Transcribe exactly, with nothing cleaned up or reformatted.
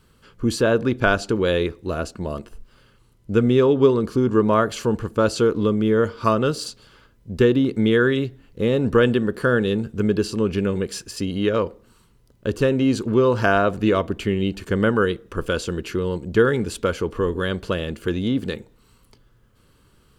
who sadly passed away last month. The meal will include remarks from Professor Lemire Hannes, Dedi Meiri, and Brendan McKernan, the Medicinal Genomics C E O. Attendees will have the opportunity to commemorate Professor Mechoulam during the special program planned for the evening.